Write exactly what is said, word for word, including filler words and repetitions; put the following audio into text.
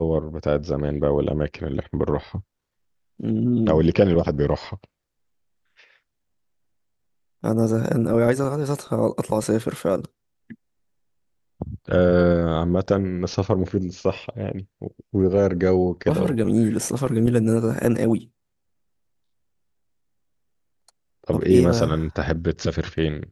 الصور بتاعت زمان بقى والأماكن اللي احنا بنروحها أو مم. اللي كان الواحد بيروحها. انا زهقان اوي، عايز عايز اطلع أطلع اسافر فعلا. آه عامة السفر مفيد للصحة يعني و- ويغير جو كده السفر و... جميل، السفر جميل، ان انا زهقان قوي. طب طب إيه ايه مثلا بقى؟ تحب تسافر فين؟